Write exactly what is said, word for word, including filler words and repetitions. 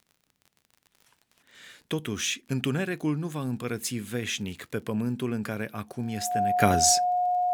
Totuși, întunericul nu va împărăți veșnic pe pământul în care acum este necaz.